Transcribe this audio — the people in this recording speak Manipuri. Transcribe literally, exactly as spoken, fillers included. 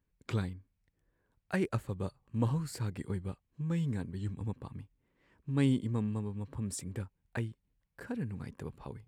ꯀ꯭ꯂꯥꯏꯟꯠ: "ꯑꯩ ꯑꯐꯕ ꯃꯍꯧꯁꯥꯒꯤ ꯑꯣꯏꯕ ꯃꯩ ꯉꯥꯟꯕ ꯌꯨꯝ ꯑꯃ ꯄꯥꯝꯃꯤ, ꯃꯩ ꯏꯃꯝ ꯃꯝꯕ ꯃꯐꯝꯁꯤꯡꯗ ꯑꯩ ꯈꯔ ꯅꯨꯡꯉꯥꯏꯇꯕ ꯐꯥꯎꯏ꯫"